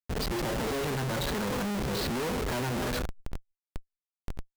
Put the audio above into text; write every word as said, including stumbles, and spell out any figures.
Si satu una tercera organització, cada empresa